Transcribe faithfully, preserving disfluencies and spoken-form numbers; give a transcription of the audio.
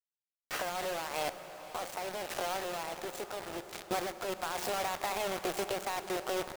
Fraud हुआ है और साइबर फ्रॉड हुआ है। किसी को मतलब कोई पासवर्ड आता है, वो किसी के साथ कोई